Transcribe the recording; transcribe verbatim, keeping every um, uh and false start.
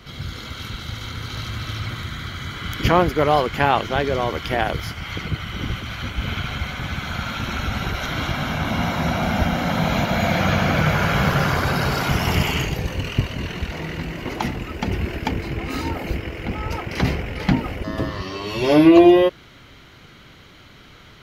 Sean's got all the cows. I got all the calves.